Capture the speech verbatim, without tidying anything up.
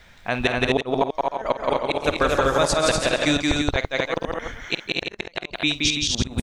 And then the war or the performance of the Q Q detector, it P G